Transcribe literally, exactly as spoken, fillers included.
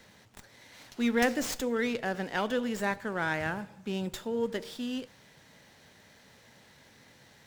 We read the story of an elderly Zechariah being told that he